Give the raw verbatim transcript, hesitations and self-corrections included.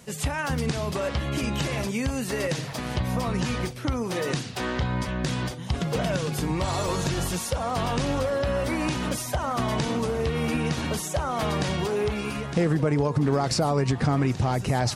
It's time, you know, but he can't use it. If only he could prove it. Well, tomorrow's just a song away, a song away, a song away. Hey, everybody, welcome to Rock Solid, your comedy podcast